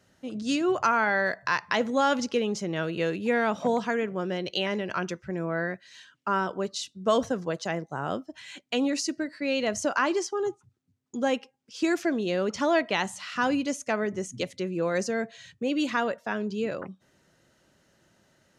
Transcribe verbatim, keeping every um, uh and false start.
You are, I, I've loved getting to know you. You're a wholehearted woman and an entrepreneur, uh, which both of which I love, and you're super creative. So I just want to like hear from you. Tell our guests how you discovered this gift of yours, or maybe how it found you.